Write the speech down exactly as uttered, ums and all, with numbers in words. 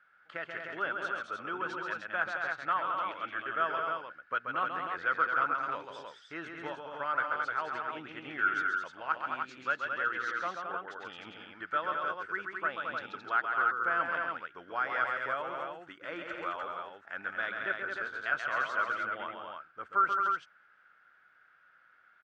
Catch a glimpse of the newest and best technology under development, but nothing has ever come close. His book chronicles how the engineers of Lockheed's legendary Skunk Works team developed the three planes of the Blackbird family, the Y F twelve, the A twelve, and the magnificent S R seventy-one. The first